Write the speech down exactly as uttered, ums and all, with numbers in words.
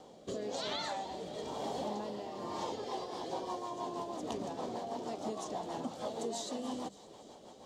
Very short and my neck. It's pretty bad. My kids don't know. Does she...